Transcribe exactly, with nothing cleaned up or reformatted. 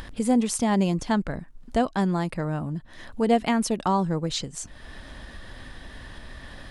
His understanding and temper, though unlike her own, would have answered all her wishes.